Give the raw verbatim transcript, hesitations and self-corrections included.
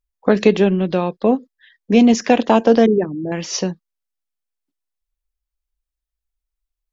Qualche giorno dopo, viene scartato dagli Hammers.